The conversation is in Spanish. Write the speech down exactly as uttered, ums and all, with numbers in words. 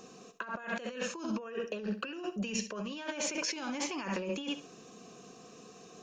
Aparte del fútbol, el club disponía de secciones en atletismo.